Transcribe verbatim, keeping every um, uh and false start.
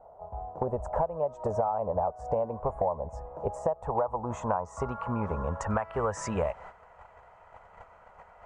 With its cutting-edge design and outstanding performance, it's set to revolutionize city commuting in Temecula, C A.